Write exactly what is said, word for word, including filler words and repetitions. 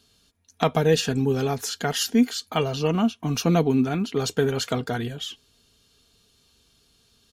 Apareixen modelats càrstics a les zones on són abundants les pedres calcàries.